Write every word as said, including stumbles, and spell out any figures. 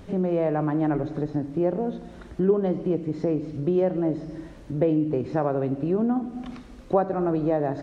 diez y media de la mañana los tres encierros, lunes dieciséis, viernes veinte y sábado veintiuno, cuatro novilladas.